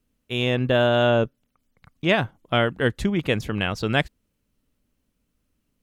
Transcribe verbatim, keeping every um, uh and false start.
And, uh, yeah, or, or two weekends from now. So next